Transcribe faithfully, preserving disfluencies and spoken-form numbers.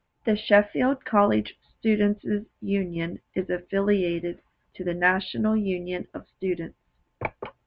The Sheffield College Students' Union is affiliated to the National Union of Students.